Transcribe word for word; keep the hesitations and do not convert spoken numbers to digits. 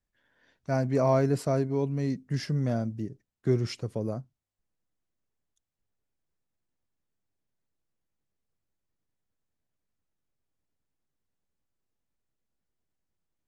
Yani bir aile sahibi olmayı düşünmeyen bir görüşte falan.